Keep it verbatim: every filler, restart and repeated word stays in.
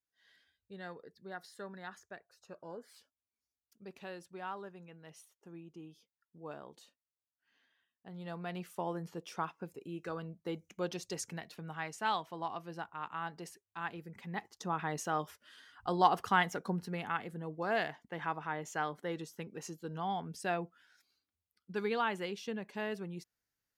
You know, it's, we have so many aspects to us because we are living in this three D world. And, you know, many fall into the trap of the ego and they were just disconnected from the higher self. A lot of us are, aren't, dis, aren't even connected to our higher self. A lot of clients that come to me aren't even aware they have a higher self. They just think this is the norm. So the realization occurs when you